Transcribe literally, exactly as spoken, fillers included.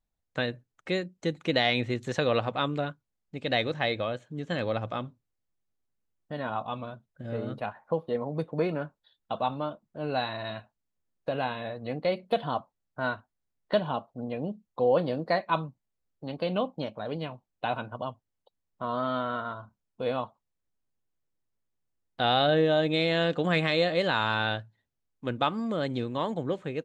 Tại cái trên cái đàn thì sao gọi là hợp âm ta? Như cái đàn của thầy gọi như thế nào gọi là hợp âm? Thế nào hợp âm á? Thì Ờ. trời khúc vậy mà không biết không biết nữa. Hợp âm á nó là tức là những cái kết hợp, ha, kết hợp những của những cái âm, những cái nốt nhạc lại với nhau tạo thành hợp âm. À, hiểu không? ờ ờ, Nghe cũng hay hay á, ý là mình bấm ờ, nhiều ngón cùng lúc thì cái